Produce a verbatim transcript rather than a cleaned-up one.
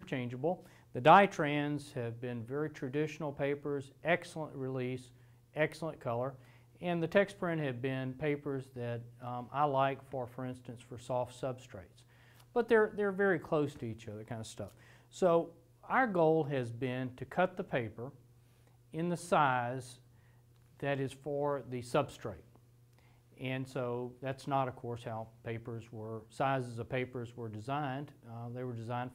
interchangeable. The Dytrans have been very traditional papers, excellent release, excellent color. And the Texprint have been papers that um, I like for, for instance, for soft substrates. But they're, they're very close to each other kind of stuff. So our goal has been to cut the paper in the size that is for the substrate. And so that's not, of course, how papers were, sizes of papers were designed. Uh, they were designed